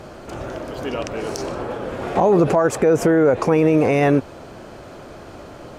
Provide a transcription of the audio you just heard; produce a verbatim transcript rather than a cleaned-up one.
Just need updated. All of the parts go through a cleaning and